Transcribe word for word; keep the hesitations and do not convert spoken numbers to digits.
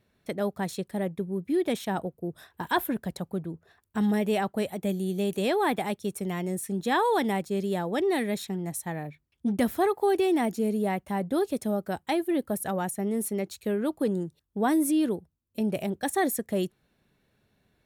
ta ɗauka shekarar dubu biyu da sha uku a Afirka ta Kudu. Amma dai akwai dalilai da yawa da ake tunanin sun jawo wa Najeriya wannan rashin nasarar. Da farko dai Najeriya ta doke tawagar Ivory Coast a wasanninsu na cikin rukuni one zero inda 'yan ƙasar suka yi